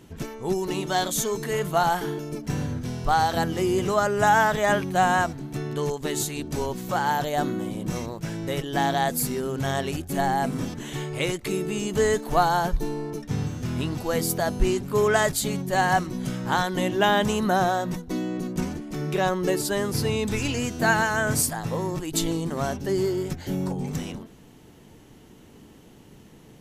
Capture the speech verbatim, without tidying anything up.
Universo che va parallelo alla realtà, dove si può fare a meno della razionalità. E chi vive qua, in questa piccola città, ha nell'anima grande sensibilità. Stavo vicino a te come